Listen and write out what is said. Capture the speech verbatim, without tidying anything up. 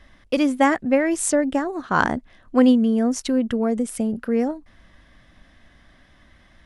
It is that very Sir Galahad, when he kneels to adore the Saint Grail.